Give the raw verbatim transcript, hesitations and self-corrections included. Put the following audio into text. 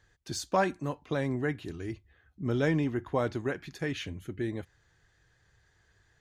Despite not playing regularly, Maloney acquired a reputation for being a